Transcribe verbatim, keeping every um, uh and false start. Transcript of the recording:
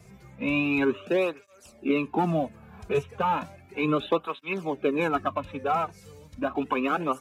en el ser y en cómo está en nosotros mismos tener la capacidad de acompañarnos